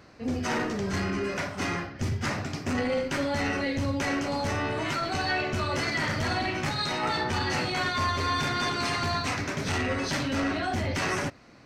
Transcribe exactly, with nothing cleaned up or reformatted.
ไม่มีใครรู้เลยค่ะไม่เคยไปมองมองเลยก็ไม่ได้เลยก็ว่าไปอ่ะชิวชิวเยอะเลย